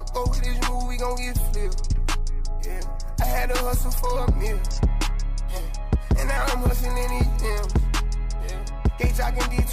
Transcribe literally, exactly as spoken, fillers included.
Go with this move, we gon' get flipped. Yeah, I had to hustle for a meal. Yeah, and now I'm hustling in these M's. Yeah, Gage, I can D